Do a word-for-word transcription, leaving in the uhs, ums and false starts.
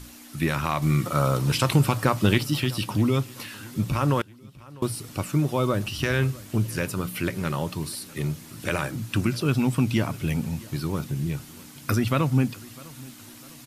Wir haben äh, eine Stadtrundfahrt gehabt, eine richtig, richtig coole. Ein paar neue Parfümräuber in Kichellen und seltsame Flecken an Autos in Wellheim. Du willst doch jetzt nur von dir ablenken. Wieso? Was mit mir? Also ich war doch mit